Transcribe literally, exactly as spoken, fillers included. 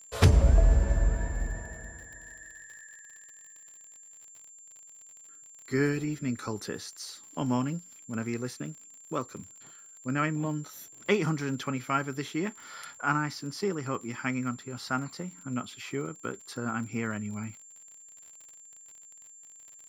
Good evening, cultists, or morning, whenever you're listening. Welcome. We're now in month eight hundred twenty-five of this year, and I sincerely hope you're hanging on to your sanity. I'm not so sure, but uh, I'm here anyway.